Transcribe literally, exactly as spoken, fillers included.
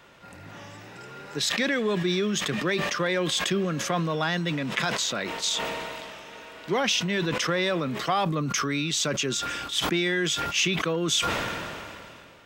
The skidder will be used to break trails to and from the landing and cut sites. Brush near the trail and problem trees such as spears, shikos,